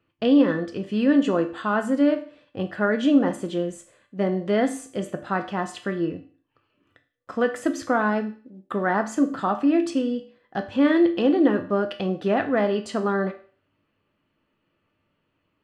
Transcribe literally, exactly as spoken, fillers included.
And if you enjoy positive, encouraging messages, then this is the podcast for you. Click subscribe, grab some coffee or tea, a pen and a notebook, and get ready to learn